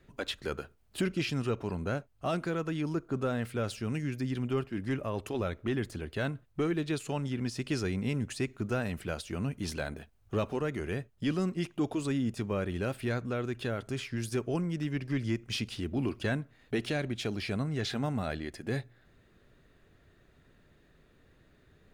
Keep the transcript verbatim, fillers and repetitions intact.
açıkladı. Türk İş'in raporunda Ankara'da yıllık gıda enflasyonu yüzde yirmi dört virgül altı olarak belirtilirken böylece son yirmi sekiz ayın en yüksek gıda enflasyonu izlendi. Rapora göre yılın ilk dokuz ayı itibarıyla fiyatlardaki artış yüzde on yedi virgül yetmiş ikiyi bulurken bekar bir çalışanın yaşama maliyeti de